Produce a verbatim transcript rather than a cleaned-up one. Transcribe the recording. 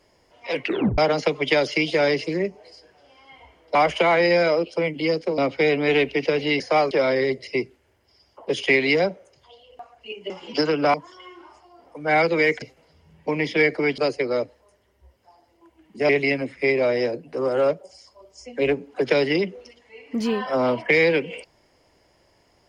ਅਠਾਰਾਂ ਸੌ ਪਚਾਸੀ ਚ ਆਏ ਸੀਗੇ, ਲਾਸਟ ਆਏ ਆ ਉੱਥੋਂ ਇੰਡੀਆ ਤੋਂ। ਫਿਰ ਮੇਰੇ ਪਿਤਾ ਜੀ ਸਾਲ ਚ ਆਏ ਇੱਥੇ ਆਸਟ੍ਰੇਲੀਆ। ਜਦੋਂ ਲਾ ਮੈਂ ਉਦੋਂ ਇੱਕ ਉੱਨੀ ਸੌ ਇੱਕ ਵਿੱਚ ਦਾ ਸੀਗਾ ਫਿਰ ਆਏ ਆ ਦੁਬਾਰਾ ਮੇਰੇ ਪਿਤਾ ਜੀ ਜੀ। ਫਿਰ